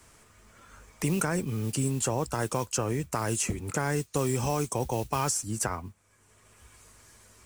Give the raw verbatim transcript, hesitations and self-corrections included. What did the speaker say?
點解唔見咗大角咀大全街對開嗰個巴士站